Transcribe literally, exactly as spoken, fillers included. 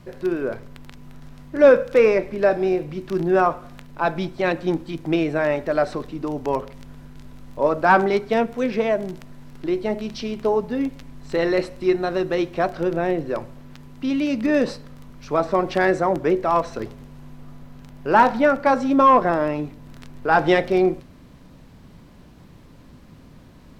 Le père puis la mère bitou noir habitent une petite maison à la sortie d'Aubourg. Oh dame les tiens pour jeune, les tiens qui chient au deux, Célestine avait bien quatre-vingts ans. Puis les Gus, soixante-quinze ans bétassés. La vient quasiment reine, la vient qu'une